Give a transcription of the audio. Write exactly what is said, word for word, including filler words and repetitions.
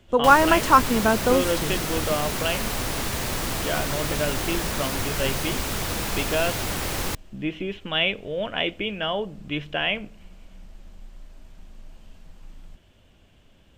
But why am I talking about those two? Website go to offline. Yeah, no data received from this I P because this is my own I P now. This time